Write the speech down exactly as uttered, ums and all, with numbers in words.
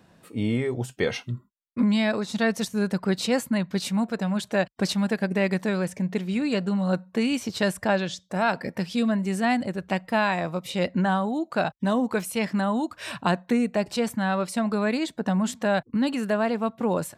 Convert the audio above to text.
и успешен. Мне очень нравится, что ты такой честный. Почему? Потому что почему-то, когда я готовилась к интервью, я думала, ты сейчас скажешь, так, это human design, это такая вообще наука, наука всех наук, а ты так честно обо всем говоришь, потому что многие задавали вопрос,